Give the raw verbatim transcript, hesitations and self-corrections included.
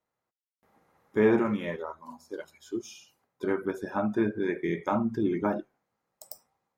Pedro niega conocer a Jesús tres veces antes de que cante el gallo.